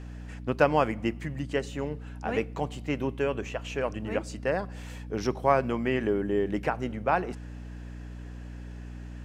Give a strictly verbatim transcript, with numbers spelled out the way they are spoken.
notamment avec des publications, avec oui. quantité d'auteurs, de chercheurs, d'universitaires. Oui. Je crois nommer le, les, les carnets du bal.